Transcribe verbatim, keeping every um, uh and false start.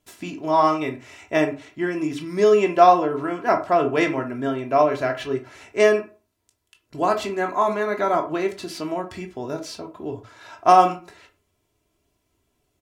feet long, and and you're in these million dollar rooms, no, probably way more than a million dollars actually, and watching them, oh man, I got to wave to some more people. That's so cool. Um,